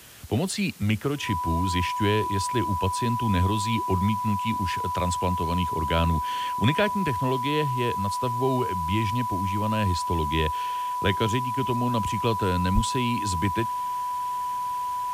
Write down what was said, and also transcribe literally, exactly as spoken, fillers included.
Pomocí mikročipů zjišťuje, jestli u pacientů nehrozí odmítnutí už transplantovaných orgánů. Unikátní technologie je nadstavbou běžně používané histologie. Lékaři díky tomu například nemusí zbytečně